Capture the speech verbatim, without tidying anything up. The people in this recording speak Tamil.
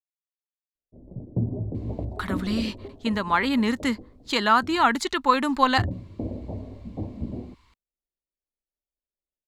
கடவுளே, இந்த மழைய நிறுத்து, எல்லாத்தையும் அடிச்சிட்டு போயிடும் போல.